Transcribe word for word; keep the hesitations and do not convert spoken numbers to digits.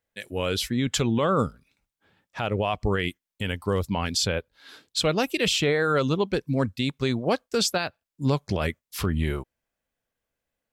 it was for you to learn how to operate in a growth mindset. So I'd like you to share a little bit more deeply, what does that look like for you?